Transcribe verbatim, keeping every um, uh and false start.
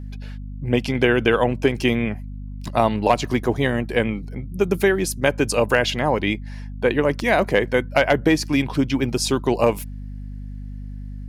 making their, their own thinking um, logically coherent, and, and the, the various methods of rationality that you're like, yeah, okay, that I, I basically include you in the circle of